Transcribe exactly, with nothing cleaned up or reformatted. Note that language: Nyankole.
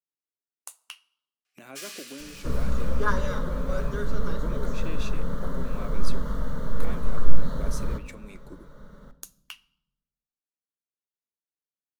nihaza kugwa enjura eri omu kasheeshe ak'omumwabazyo kandi habwe nihakwatsire bicu omu iguru.